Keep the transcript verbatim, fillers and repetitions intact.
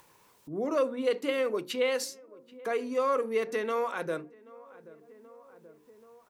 wuro wi'eteengo Thiès kay yoor wi'eteno Adane